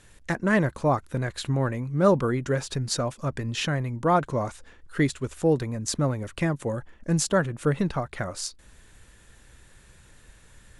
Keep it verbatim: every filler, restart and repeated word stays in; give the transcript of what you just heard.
At nine o'clock the next morning Melbury dressed himself up in shining broadcloth, creased with folding and smelling of camphor, and started for Hintock House.